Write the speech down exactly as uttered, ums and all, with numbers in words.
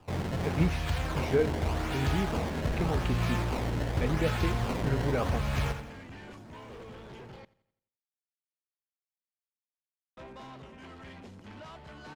Riche, jeune et libre, que manquait-il? La liberté, je vous la rends.